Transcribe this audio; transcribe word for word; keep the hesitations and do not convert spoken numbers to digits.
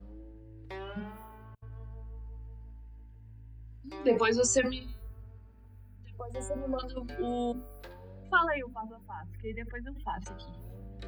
Depois você me. Depois você me manda o. Fala aí o passo a passo, que aí depois eu faço aqui.